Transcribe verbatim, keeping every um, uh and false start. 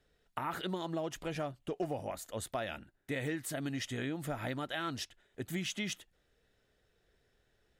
Ach, immer am Lautsprecher der Oberhorst aus Bayern. Der hält sein Ministerium für Heimat ernst. Et wichtigt,